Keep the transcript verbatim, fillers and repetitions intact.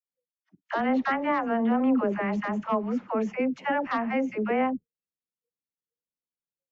دانشمندی از آنجا می‌گذشت. از طاووس پرسید: چرا پرهای زیبایت